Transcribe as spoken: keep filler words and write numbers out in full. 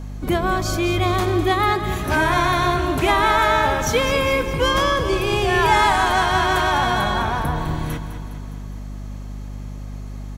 것이란 단 한 가지뿐이야.